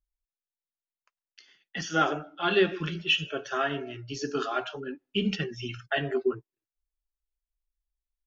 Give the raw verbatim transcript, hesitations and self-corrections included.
Es waren alle politischen Parteien in diese Beratungen intensiv eingebunden.